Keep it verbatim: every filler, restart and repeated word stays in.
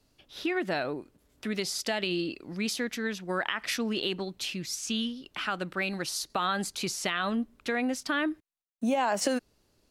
Here, though, through this study, researchers were actually able to see how the brain responds to sound during this time? Yeah, so